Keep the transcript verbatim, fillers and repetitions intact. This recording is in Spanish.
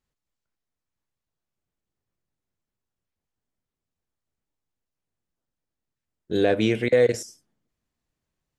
La birria es,